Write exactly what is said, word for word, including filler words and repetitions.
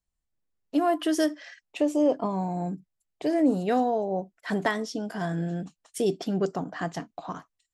因为就是就是嗯，就是你又很担心，可能自己听不懂他讲话，